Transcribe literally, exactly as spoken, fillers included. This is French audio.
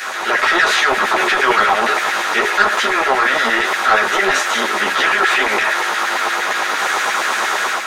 La création du comté de Hollande est intimement liée à la dynastie des Gylfaginnes.